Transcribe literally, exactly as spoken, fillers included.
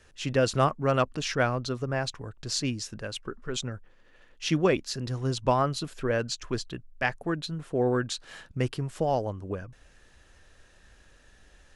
She does not run up the shrouds of the mastwork to seize the desperate prisoner. She waits until his bonds of threads, twisted backwards and forwards, make him fall on the web.